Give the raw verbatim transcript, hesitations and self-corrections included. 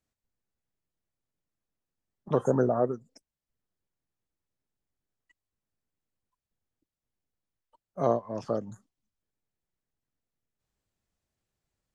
رقم العدد. اه اه فعلا.